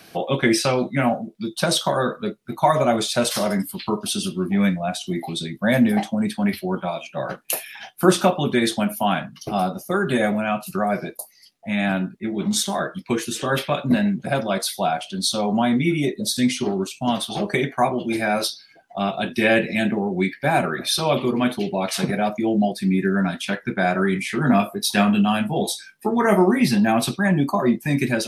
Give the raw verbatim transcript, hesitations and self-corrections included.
Well, okay, so, you know, the test car, the, the car that I was test driving for purposes of reviewing last week was a brand new twenty twenty-four Dodge Dart. First couple of days went fine. Uh, the third day I went out to drive it and it wouldn't start. You push the start button and the headlights flashed. And so my immediate instinctual response was, okay, it probably has uh, a dead and or weak battery. So I go to my toolbox, I get out the old multimeter and I check the battery, and sure enough, it's down to nine volts. For whatever reason, now it's a brand new car. You'd think it has